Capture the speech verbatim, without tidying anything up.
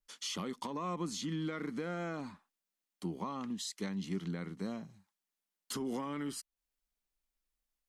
Шайқалабыз жиллерде, туған үскен жерлерде, туған үскен